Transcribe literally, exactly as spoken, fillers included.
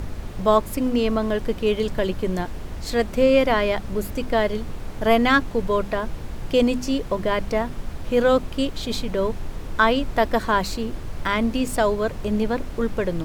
Boxing നിയമങ്ങൾക്ക് കീഴിൽ കളിക്കുന്ന ശ്രദ്ധേയരായ ഗുസ്തിക്കാരിൽ Rena Kubota, Kenichi Ogata, Hiroki Shishido, I Takahashi, Andy Souwer എന്നിവർ ഉൾപ്പെടുന്നു.